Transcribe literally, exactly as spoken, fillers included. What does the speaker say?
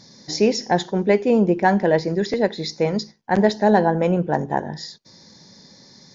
sis es completi indicant que les indústries existents han d'estar legalment implantades.